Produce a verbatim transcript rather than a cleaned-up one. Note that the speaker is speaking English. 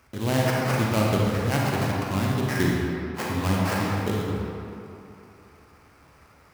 At last he thought that perhaps if he climbed the tree, he might see quickly.